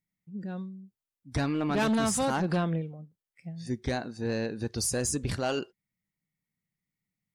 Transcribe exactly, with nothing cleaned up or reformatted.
גם, גם למדת גם משחק? גם לעבוד וגם ללמוד. כן. וג, ו, ואת עושה את זה בכלל